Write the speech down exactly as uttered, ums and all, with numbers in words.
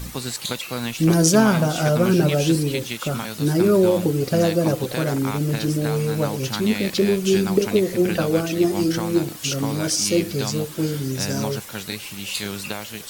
pozyskiwać kolejne środki, nazaala abaana babiri bokka naye owookubiri tayagala kukola mirimu gimuweebwa ekintu ekimuviiriddeko okuntawaanya ennyo nga muwa ssente ez'okweriizawo.